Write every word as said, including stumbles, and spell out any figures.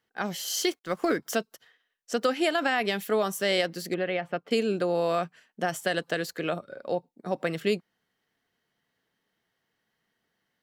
Ja, oh, shit vad sjukt. Så att, så att då hela vägen från sig att du skulle resa till då det här stället där du skulle hoppa in i flyg.